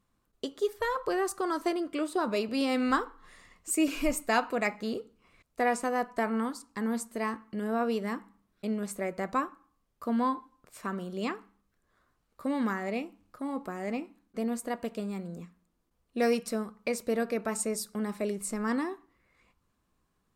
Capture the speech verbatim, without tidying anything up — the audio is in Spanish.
Y quizá puedas conocer incluso a Baby Emma, si está por aquí, tras adaptarnos a nuestra nueva vida en nuestra etapa como familia, como madre, como padre de nuestra pequeña niña. Lo dicho, espero que pases una feliz semana.